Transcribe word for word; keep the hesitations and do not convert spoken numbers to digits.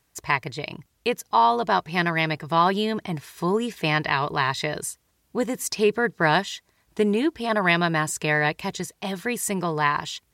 packaging. It's all about panoramic volume and fully fanned out lashes. With its tapered brush, the new Panorama Mascara catches every single lash